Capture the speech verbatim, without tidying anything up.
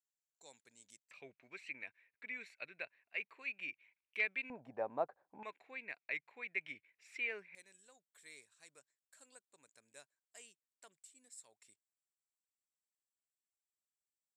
ꯀꯣꯝꯄꯅꯤꯒꯤ ꯊꯧꯄꯨꯕꯁꯤꯡꯅ Cruise ꯑꯗꯨꯗ ꯑꯩꯈꯣꯏꯒꯤ ꯀꯦꯕꯤꯟꯒꯤꯗꯃꯛ ꯃꯈꯣꯏꯅ ꯑꯩꯈꯣꯏꯗꯒꯤ ꯁꯦꯜ ꯍꯦꯟꯅ ꯂꯧꯈ꯭ꯔꯦ ꯍꯥꯏꯕ ꯈꯪꯂꯛꯄ ꯃꯇꯝꯗ ꯑꯩ ꯇꯝꯊꯤꯅ ꯁꯥꯎꯈꯤ꯫